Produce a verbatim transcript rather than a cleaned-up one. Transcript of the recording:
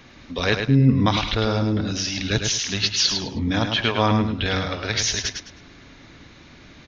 Beiden machten sie letztlich zu Märtyrern der Rechtsextremismus.